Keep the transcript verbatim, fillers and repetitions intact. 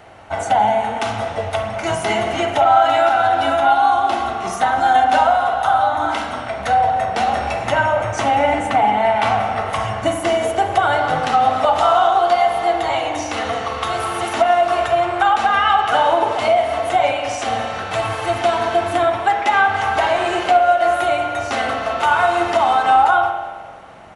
Cause if you fall, you're on your own. Cause I'm gonna go on. Go, go, no chance now. This is the final call for all destination. This is where you're in my mouth, no hesitation. This is not the time for doubt, make your decision. Are you gonna